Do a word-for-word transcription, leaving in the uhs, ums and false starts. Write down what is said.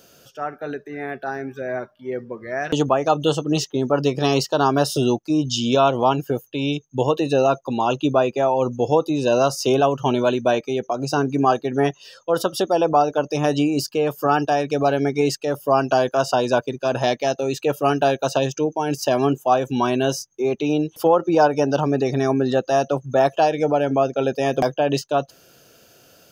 Start कर लेते हैं टाइम ज़ाया किए बगैर। जो बाइक आप दोस्त अपनी स्क्रीन पर देख रहे हैं इसका नाम है Suzuki ji are one fifty. बहुत ही ज़्यादा कमाल की बाइक है और बहुत ही ज़्यादा सेल आउट होने वाली बाइक है ये पाकिस्तान की मार्केट में। और सबसे पहले बात करते हैं जी इसके फ्रंट टायर के बारे में कि इसके फ्रंट टायर का साइज़ आखिरकार है क्या। तो इसके फ्रंट टायर का size two point seven five minus eighteen four P R के अंदर हमें देखने को मिल जाता है। तो बैक टायर के बारे में बात कर लेते हैं। तो बैक टायर इसका